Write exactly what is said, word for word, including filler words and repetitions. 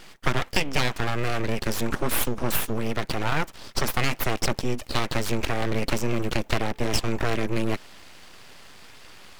hogy egyáltalán ne emlékezzünk hosszú-hosszú éveken át, és aztán egyszer csak így elkezdjünk rá emlékezni mondjuk egy terápiás munka eredménye.